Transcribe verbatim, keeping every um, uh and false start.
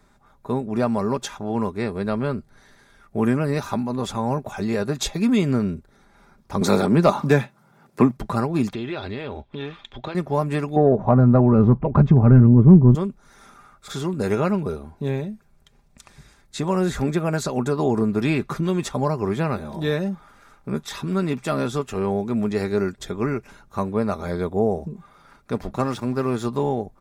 그건 우리야말로 차분하게, 왜냐하면 우리는 이 한반도 상황을 관리해야 될 책임이 있는 당사자입니다. 네. 북한하고 일 대일이 아니에요. 예. 북한이 고함 지르고 화낸다고 그래서 똑같이 화내는 것은 그것은 스스로 내려가는 거예요. 예. 집안에서 형제간에 싸울 때도 어른들이 큰 놈이 참으라 그러잖아요. 예. 참는 입장에서 조용하게 문제 해결책을 강구해 나가야 되고, 그러니까 북한을 상대로 해서도